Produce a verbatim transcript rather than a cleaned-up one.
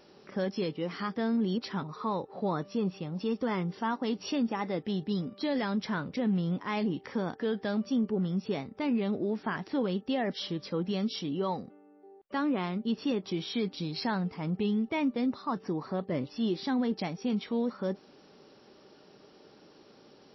可解决哈登离场后火箭前阶段发挥欠佳的弊病。这两场证明埃里克戈登进步明显，但仍无法作为第二持球点使用。当然，一切只是纸上谈兵，但灯泡组合本季尚未展现出和